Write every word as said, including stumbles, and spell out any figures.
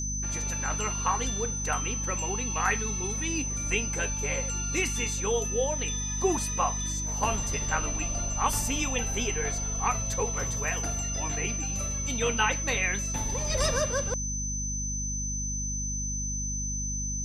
Just another Hollywood dummy promoting my new movie? Think again. This is your warning. Goosebumps, Haunted Halloween. I'll see you in theaters October twelfth. Or maybe in your nightmares.